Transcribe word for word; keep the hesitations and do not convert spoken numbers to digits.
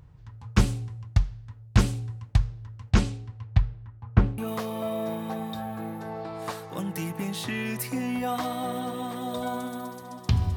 望地便是天涯。